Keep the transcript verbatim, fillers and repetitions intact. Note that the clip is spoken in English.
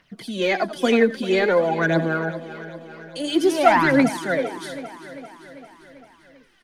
piano, play your piano or whatever. It just yeah. felt very strange.